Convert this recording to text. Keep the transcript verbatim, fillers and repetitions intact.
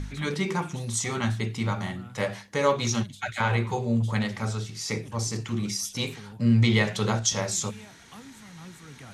biblioteca funziona effettivamente, però bisogna pagare comunque, nel caso ci- se fosse turisti, un biglietto d'accesso.